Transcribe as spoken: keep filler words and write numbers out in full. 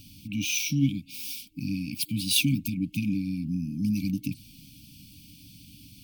de surexposition à telle ou telle minéralité.